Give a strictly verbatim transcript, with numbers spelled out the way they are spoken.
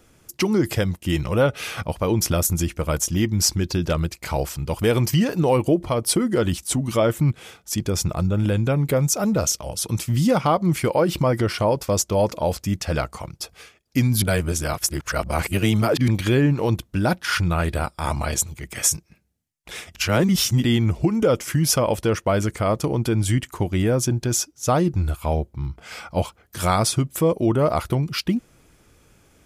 Dschungelcamp gehen, oder? Auch bei uns lassen sich bereits Lebensmittel damit kaufen. Doch während wir in Europa zögerlich zugreifen, sieht das in anderen Ländern ganz anders aus. Und wir haben für euch mal geschaut, was dort auf die Teller kommt. In Grillen und Blattschneiderameisen gegessen. Wahrscheinlich den Hundertfüßer auf der Speisekarte und in Südkorea sind es Seidenraupen. Auch Grashüpfer oder, Achtung, Stink.